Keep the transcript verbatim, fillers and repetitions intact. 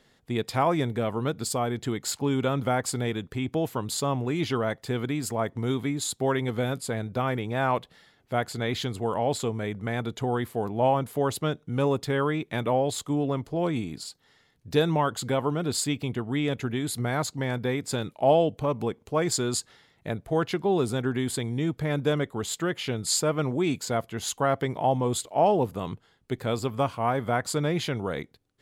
The Italian government decided to exclude unvaccinated people from some leisure activities like movies, sporting events, and dining out. Vaccinations were also made mandatory for law enforcement, military, and all school employees. Denmark's government is seeking to reintroduce mask mandates in all public places, and Portugal is introducing new pandemic restrictions seven weeks after scrapping almost all of them because of the high vaccination rate.